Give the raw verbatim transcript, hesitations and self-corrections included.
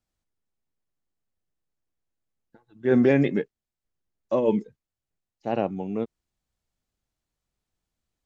Bien, bien, oh, saramon